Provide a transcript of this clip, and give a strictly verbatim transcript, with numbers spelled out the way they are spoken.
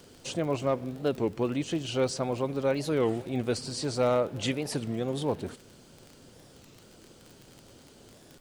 Można podliczyć, że samorządy realizują inwestycje za dziewięćset milionów złotych.